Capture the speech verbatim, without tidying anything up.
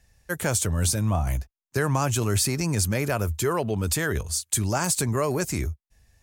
their customers in mind. Their modular seating is made out of durable materials to last and grow with you.